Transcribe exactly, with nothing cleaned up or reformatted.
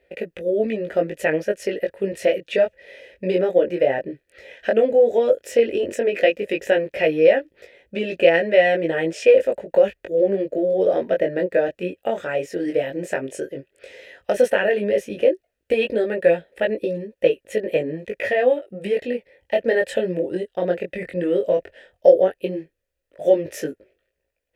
jeg kan bruge mine kompetencer til at kunne tage et job med mig rundt i verden. Har nogle gode råd til en, som ikke rigtig fik sådan en karriere, ville gerne være min egen chef og kunne godt bruge nogle gode råd om, hvordan man gør det og rejse ud i verden samtidig. Og så starter jeg lige med at sige igen, det er ikke noget, man gør fra den ene dag til den anden. Det kræver virkelig, at man er tålmodig, og man kan bygge noget op over en rumtid.